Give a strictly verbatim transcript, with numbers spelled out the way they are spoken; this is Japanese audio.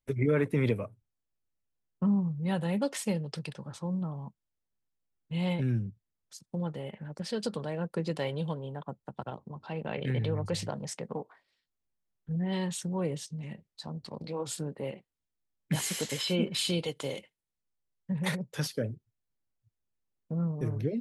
言われてみれば。うん。いや、大学生の時とかそんな、ね、うん。そこまで、私はちょっと大学時代日本にいなかったから、まあ、海外うん。で留学してたんですけど、ね、すごいですね。ちゃんと行数で安くてし仕入れて。確かに。うんうん。でも業